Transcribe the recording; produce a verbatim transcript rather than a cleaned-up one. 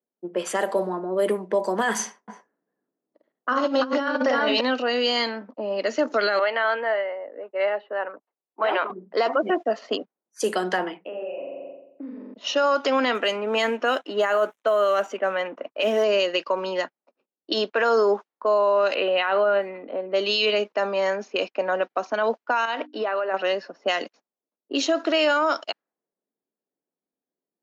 empezar como a mover un poco más. Ay, me encanta, me viene re bien. Eh, gracias por la buena onda de, de querer ayudarme. Bueno, la cosa es así. Sí, contame. Eh, yo tengo un emprendimiento y hago todo básicamente. Es de, de comida. Y produzco, eh, hago el, el delivery también si es que no lo pasan a buscar y hago las redes sociales. Y yo creo